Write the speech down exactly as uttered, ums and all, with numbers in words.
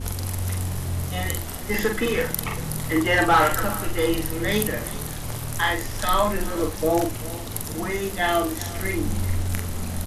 and it disappeared. And then about a couple of days later, I saw this little boat way down the stream.